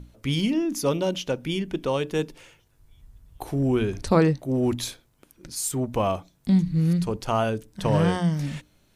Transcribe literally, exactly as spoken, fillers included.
stabil, sondern stabil bedeutet cool, toll, gut, super, mhm. total toll. Ah.